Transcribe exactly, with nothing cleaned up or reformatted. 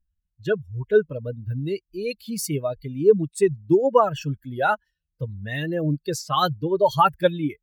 जब होटल प्रबंधन ने एक ही सेवा के लिए मुझसे दो बार शुल्क लिया तो मैंने उनके साथ दो दो हाथ कर लिए।